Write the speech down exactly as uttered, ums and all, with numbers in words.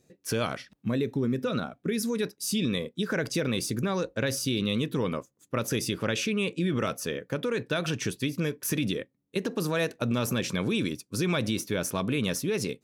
си эйч. Молекулы метана производят сильные и характерные сигналы рассеяния нейтронов в процессе их вращения и вибрации, которые также чувствительны к среде. Это позволяет однозначно выявить взаимодействие ослабления связи